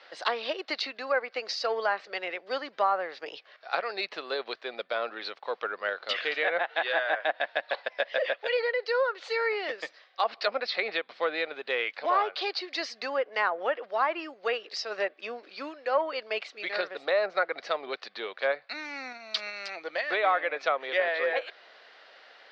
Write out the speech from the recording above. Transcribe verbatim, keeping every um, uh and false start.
I hate that you do everything so last minute. It really bothers me. I don't need to live within the boundaries of corporate America, okay, Dana? Yeah. What are you going to do? I'm serious. I'll, I'm going to change it before the end of the day. Come why on. Why can't you just do it now? What? Why do you wait so that you you know it makes me because nervous? Because the man's not going to tell me what to do, okay? Mm, the man? They are going to tell me yeah, eventually. Yeah.